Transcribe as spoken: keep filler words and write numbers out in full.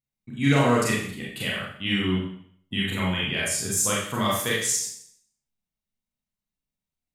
You don't rotate the camera. You you can only, yes, it's like from a fixed